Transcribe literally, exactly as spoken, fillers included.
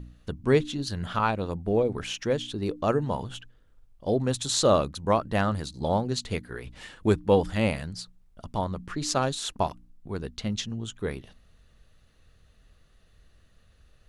The breeches and hide of the boy were stretched to the uttermost. Old Mister Suggs brought down his longest hickory with both hands upon the precise spot where the tension was greatest.